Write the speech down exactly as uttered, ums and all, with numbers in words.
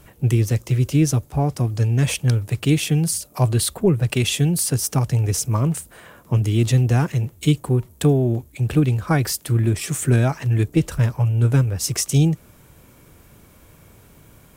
These activities are part of the national vacations of the school vacations starting this month. On the agenda, an eco tour including hikes to Le Choufleur and Le Pétrin on November sixteenth.